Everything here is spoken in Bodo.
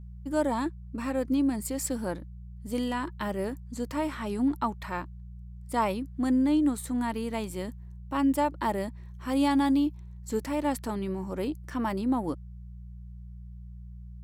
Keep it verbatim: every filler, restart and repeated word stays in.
चन्डीगढ़आ भारतनि मोनसे सोहोर, जिल्ला आरो जुथाइ हायुं आवथा, जाय मोननै नसुङारि रायजो पान्जाब आरो हारियाणानि जुथाइ राजथावनि महरै खामानि मावो।